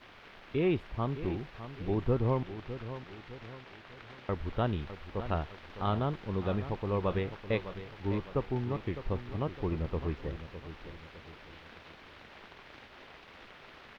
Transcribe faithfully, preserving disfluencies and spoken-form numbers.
এই স্থানটো বৌদ্ধ ধৰ্ম আৰু ভূটানী তথা আন আন অনুগামীসকলৰ বাবে এক গুৰুত্বপূৰ্ণ তীৰ্থস্থানত পৰিণত হৈছে।